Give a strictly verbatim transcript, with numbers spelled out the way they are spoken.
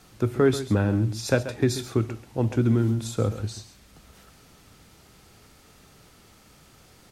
the first man set his foot onto the moon's surface.